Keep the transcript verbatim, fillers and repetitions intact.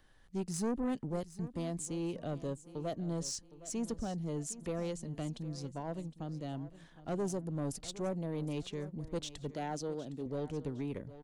The exuberant wit and fancy of the Philetonist seized upon his various inventions, evolving from them others of the most extraordinary nature with which to bedazzle and bewilder the reader.